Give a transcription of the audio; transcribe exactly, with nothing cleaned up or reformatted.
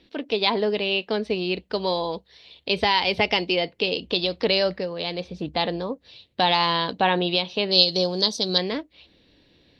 porque ya logré conseguir como esa, esa cantidad que, que yo creo que voy a necesitar, ¿no? Para, para mi viaje de, de una semana.